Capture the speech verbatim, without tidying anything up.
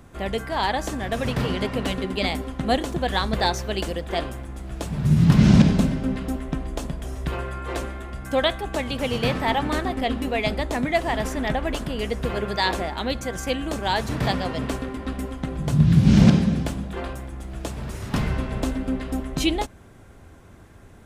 தடுக்க அரசு நடவடிக்கை எடுக்க வேண்டும் என மருத்துவர் ராமதாஸ் வலியுறுத்தல். தொடக்கப் பள்ளிகளிலே தரமான கல்வி வழங்க தமிழக அரசு நடவடிக்கை எடுத்து வருவதாக அமைச்சர் செல்லூர் ராஜு தகவல். சின்ன